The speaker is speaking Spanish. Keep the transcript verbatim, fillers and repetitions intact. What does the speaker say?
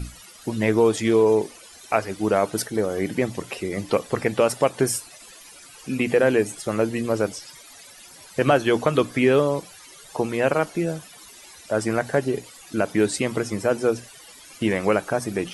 un negocio asegurado, pues que le va a ir bien, porque en, to porque en todas partes literales son las mismas salsas. Es más, yo cuando pido comida rápida, así en la calle, la pido siempre sin salsas y vengo a la casa y le echo